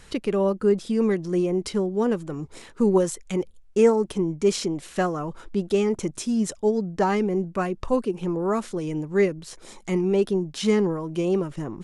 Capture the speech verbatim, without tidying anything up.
took it all good-humoredly until one of them, who was an ill-conditioned fellow, began to tease old Diamond by poking him roughly in the ribs and making general game of him.